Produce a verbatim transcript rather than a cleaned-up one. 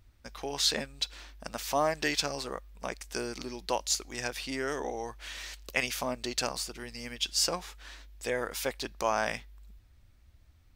the course end, and the fine details are like the little dots that we have here, or any fine details that are in the image itself. They're affected by